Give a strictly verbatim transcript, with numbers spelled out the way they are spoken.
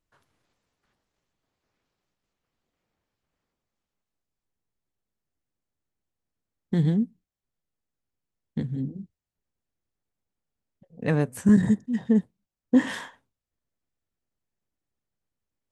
Hı hı. Hı hı. Evet.